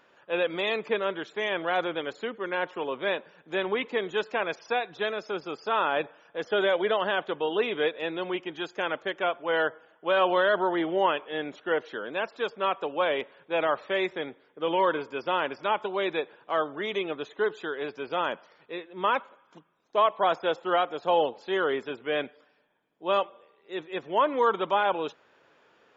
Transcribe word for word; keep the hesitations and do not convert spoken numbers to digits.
that man can understand rather than a supernatural event, then we can just kind of set Genesis aside so that we don't have to believe it, and then we can just kind of pick up where, well, wherever we want in Scripture. And that's just not the way that our faith in the Lord is designed. It's not the way that our reading of the Scripture is designed. It, my thought process throughout this whole series has been, well, if, if one word of the Bible is